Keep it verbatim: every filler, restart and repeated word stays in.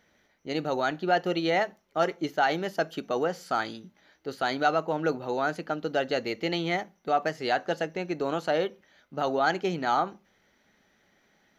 यानी भगवान की बात हो रही है, और ईसाई में सब छिपा हुआ है साईं। तो साईं बाबा को हम लोग भगवान से कम तो दर्जा देते नहीं हैं। तो आप ऐसे याद कर सकते हैं कि दोनों साइड भगवान के ही नाम